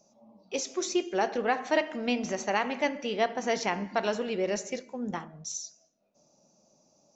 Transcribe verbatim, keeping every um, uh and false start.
És possible trobar fragments de ceràmica antiga passejant per les oliveres circumdants.